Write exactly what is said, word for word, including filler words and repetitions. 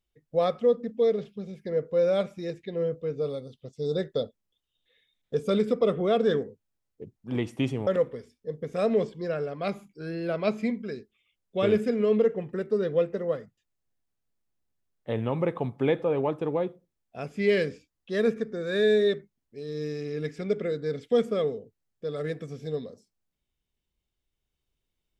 cuatro tipos de respuestas que me puede dar si es que no me puedes dar la respuesta directa. ¿Estás listo para jugar, Diego? Listísimo. Bueno, pues empezamos. Mira, la más, la más simple. ¿Cuál sí. es el nombre completo de Walter White? ¿El nombre completo de Walter White? Así es. ¿Quieres que te dé eh, elección de, de respuesta o te la avientas así nomás?